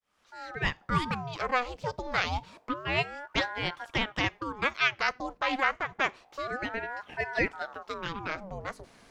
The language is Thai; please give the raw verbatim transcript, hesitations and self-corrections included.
ที่แบบเอ้ยมันมีอะไรให้เที่ยวตรงไหนมันเล่นเป็นเรื่องที่แตกแตกตูนนั่งอ่านการ์ตูนไปร้านต่างๆที่ไม่ได้มีใครเลยจริงๆนะดูน่าสน